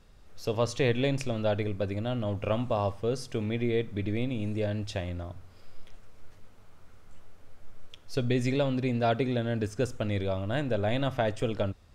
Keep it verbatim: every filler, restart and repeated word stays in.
So first headlines la the article pathina, now Trump offers to mediate between India and China. So basically வந்து இந்த article என்ன discuss பண்ணியிருக்காங்கன்னா, இந்த line of actual control